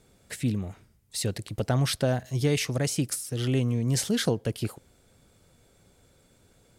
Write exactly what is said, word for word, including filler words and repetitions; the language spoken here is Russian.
к фильму все-таки, потому что я еще в России, к сожалению, не слышал таких